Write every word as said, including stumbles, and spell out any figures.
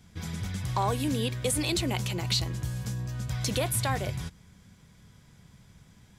All you need is an internet connection. To get started,